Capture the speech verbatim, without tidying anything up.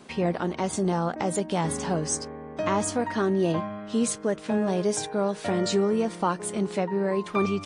appeared on S N L as a guest host. As for Kanye, he split from latest girlfriend Julia Fox in February twenty